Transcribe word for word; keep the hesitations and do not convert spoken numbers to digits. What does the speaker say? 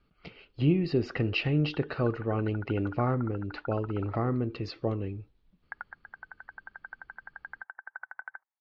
Users can change the code running the environment while the environment is running.